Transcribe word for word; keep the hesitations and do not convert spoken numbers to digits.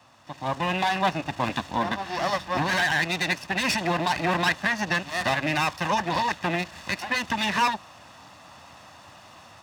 Problem mine wasn't the point of order. Well, I, I need an explanation. You're my, you're my president. I mean, after all, you owe it to me. Explain to me how